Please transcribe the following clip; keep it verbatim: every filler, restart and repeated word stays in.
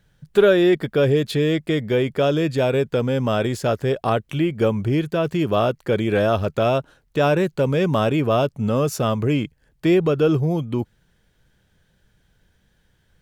મિત્ર એક કહે છે કે, ગઈકાલે જ્યારે તમે મારી સાથે આટલી ગંભીરતાથી વાત કરી રહ્યા હતા ત્યારે તમે મારી વાત ન સાંભળી તે બદલ હું દુઃખી છું.